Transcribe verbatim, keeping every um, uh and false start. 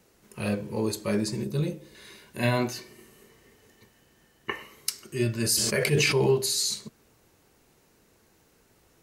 I always buy this in Italy, and this package holds